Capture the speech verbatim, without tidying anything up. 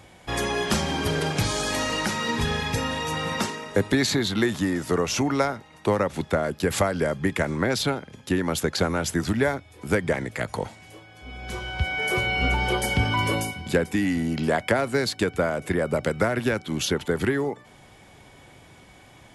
Επίσης λίγη η δροσούλα, τώρα που τα κεφάλια μπήκαν μέσα και είμαστε ξανά στη δουλειά, δεν κάνει κακό. Γιατί οι λιακάδες και τα τριανταπεντάρια του Σεπτεμβρίου